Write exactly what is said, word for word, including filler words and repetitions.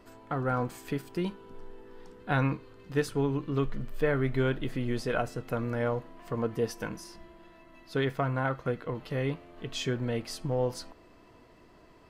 around fifty, and this will look very good if you use it as a thumbnail from a distance. So if I now click OK, it should make small